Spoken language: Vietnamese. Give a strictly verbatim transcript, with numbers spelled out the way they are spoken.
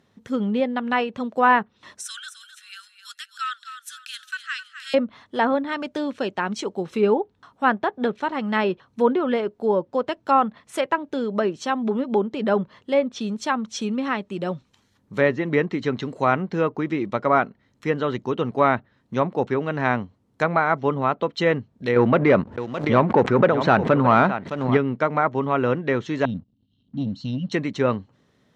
thường niên năm nay thông qua. Số lượng cổ phiếu của Techcon dự kiến phát hành thêm là hơn hai mươi tư phẩy tám triệu cổ phiếu. Hoàn tất đợt phát hành này, vốn điều lệ của Techcon sẽ tăng từ bảy trăm bốn mươi tư tỷ đồng lên chín trăm chín mươi hai tỷ đồng. Về diễn biến thị trường chứng khoán, thưa quý vị và các bạn, phiên giao dịch cuối tuần qua, nhóm cổ phiếu ngân hàng, các mã vốn hóa top trên đều mất điểm, nhóm cổ phiếu bất động sản phân hóa, nhưng các mã vốn hóa lớn đều suy giảm. Điểm sáng trên thị trường